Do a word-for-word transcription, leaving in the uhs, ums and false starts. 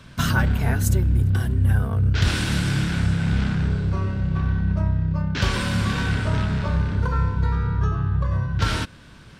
Podcasting the unknown.